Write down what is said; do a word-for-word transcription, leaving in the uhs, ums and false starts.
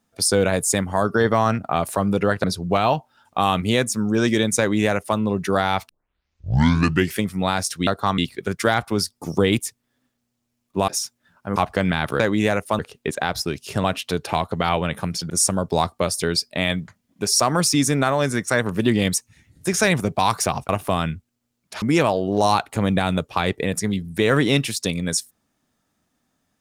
episode, I had Sam Hargrave on uh, from the Direct as well. Um, he had some really good insight. We had a fun little draft. The big thing from last week, the draft was great. Lots. I'm Top Gun Maverick. We had a fun. It's absolutely much to talk about when it comes to the summer blockbusters and the summer season. Not only is it exciting for video games, it's exciting for the box office. A lot of fun. We have a lot coming down the pipe, and it's going to be very interesting in this